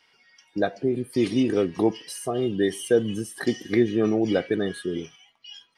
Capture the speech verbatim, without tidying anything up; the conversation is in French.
La périphérie regroupe cinq des sept districts régionaux de la péninsule.